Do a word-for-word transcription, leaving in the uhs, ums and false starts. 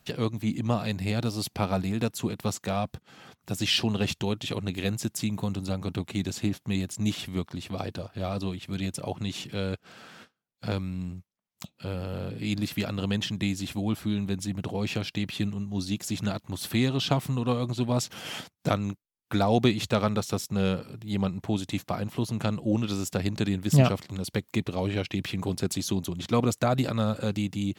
ja irgendwie immer einher, dass es parallel dazu etwas gab, dass ich schon recht deutlich auch eine Grenze ziehen konnte und sagen konnte, okay, das hilft mir jetzt nicht wirklich weiter. Ja, also ich würde jetzt auch nicht äh, ähm, äh, ähnlich wie andere Menschen, die sich wohlfühlen, wenn sie mit Räucherstäbchen und Musik sich eine Atmosphäre schaffen oder irgend sowas, dann glaube ich daran, dass das eine, jemanden positiv beeinflussen kann, ohne dass es dahinter den wissenschaftlichen ja. Aspekt gibt, Räucherstäbchen grundsätzlich so und so. Und ich glaube, dass da die, die, die